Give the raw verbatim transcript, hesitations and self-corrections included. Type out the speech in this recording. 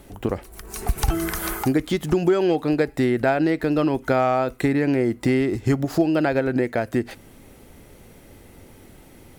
Tura. Nga kit dumbuyango kanga te dane kanga no ka kerianga ite hebu fonga nagala ne kate